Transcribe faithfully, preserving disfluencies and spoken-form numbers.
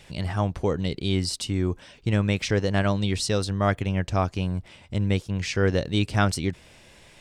and how important it is to, you know, make sure that not only your sales and marketing are talking and making sure that the accounts that you're